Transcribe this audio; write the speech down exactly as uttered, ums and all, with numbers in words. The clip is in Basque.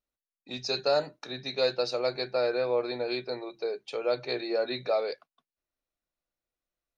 Hitzetan, kritika eta salaketa ere gordin egiten dute, txorakeriarik gabe.